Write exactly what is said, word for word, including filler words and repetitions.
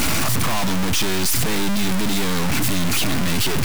a problem, which is they need a video and can't make it.